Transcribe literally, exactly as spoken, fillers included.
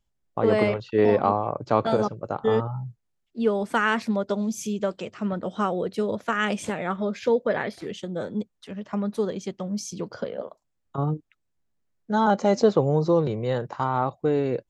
啊，也不用对，去哦，啊教课什么的啊。有发什么东西的给他们的话，我就发一下，然后收回来学生的那就是他们做的一些东西就可以了。啊，那在这种工作里面，他会